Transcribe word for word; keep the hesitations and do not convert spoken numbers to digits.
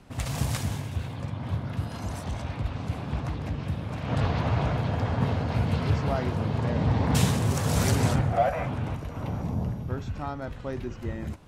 First time I played this game,